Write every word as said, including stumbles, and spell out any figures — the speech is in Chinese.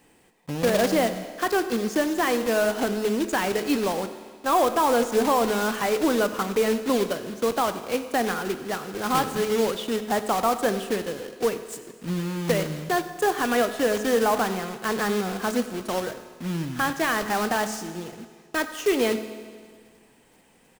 对，而且它就隐身在一个很民宅的一楼。然后我到的时候呢，还问了旁边路人说到底哎在哪里这样子，然后他指引我去，才找到正确的位置。嗯，对。那这还蛮有趣的是，老板娘安安呢，她是福州人，嗯，她嫁来台湾大概十年。那去年